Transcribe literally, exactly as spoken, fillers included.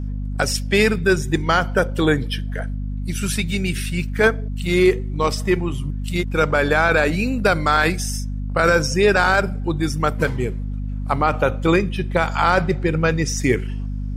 as perdas de Mata Atlântica. Isso significa que nós temos que trabalhar ainda mais para zerar o desmatamento. A Mata Atlântica há de permanecer.